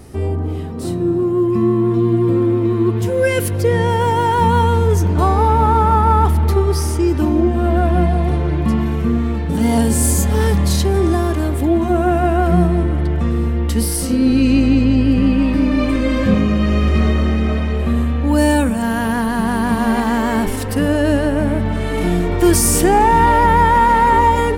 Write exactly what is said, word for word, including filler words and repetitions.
Two drifters off to see the world. There's such a lot of world to see. We're after the same